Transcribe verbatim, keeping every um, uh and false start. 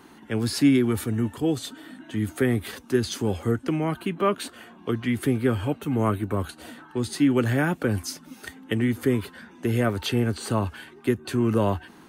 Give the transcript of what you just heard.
And we'll see with a new course, do you think this will hurt the Milwaukee Bucks, or do you think it'll help the Milwaukee Bucks? We'll see what happens. And do you think they have a chance to get to the